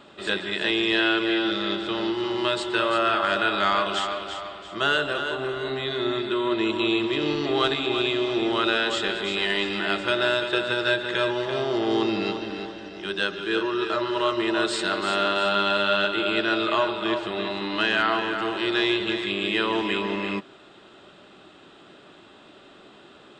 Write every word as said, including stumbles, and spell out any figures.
أيام ثم استوى على العرش ما لكم من دونه من ولي ولا شفيع أفلا تتذكرون يدبر الأمر من السماء إلى الأرض ثم يعرج إليه في يوم